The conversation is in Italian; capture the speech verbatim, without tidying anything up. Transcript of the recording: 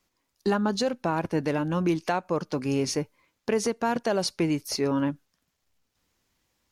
La maggior parte della nobiltà portoghese prese parte alla spedizione.